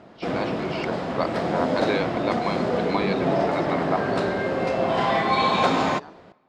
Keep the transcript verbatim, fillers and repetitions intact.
مش ناشف الشك، لا خليها خليها في ميه، الميه اللي لسه نازله من تحت.